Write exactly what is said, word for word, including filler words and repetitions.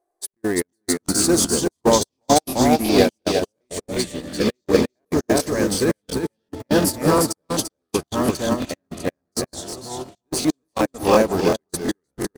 experience is consistent across all three D S applications, enabling effortless transition and context for content and tasks. This unified collaborative experience